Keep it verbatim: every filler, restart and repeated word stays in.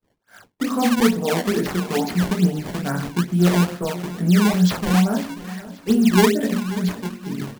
Toegang tot water is bepaald met die mensgeregte deel van die skole, en beter infrastruktuur